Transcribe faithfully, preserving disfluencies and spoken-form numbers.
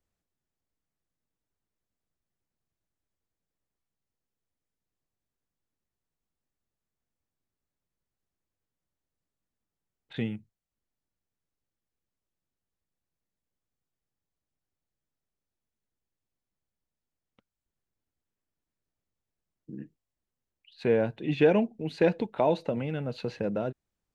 Sim. Certo. E gera um, um certo caos também, né, na sociedade.